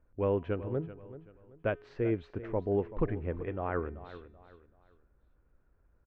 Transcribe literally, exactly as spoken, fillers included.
Well, gentlemen, that saves the trouble of putting him in irons.